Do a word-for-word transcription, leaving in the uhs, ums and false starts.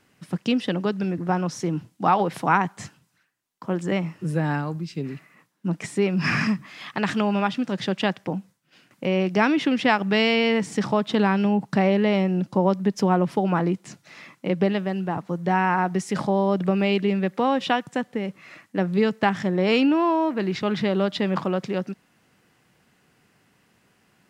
אופקים שנוגעות במגוון נושאים. וואו, אפרת, כל זה. זה ההובי שלי. מקסים. אנחנו ממש מתרגשות שאת פה. גם משום שהרבה שיחות שלנו כאלה הן קורות בצורה לא פורמלית, בין לבין בעבודה, בשיחות, במיילים, ופה אפשר קצת להביא אותך אלינו ולשאול שאלות שהן יכולות להיות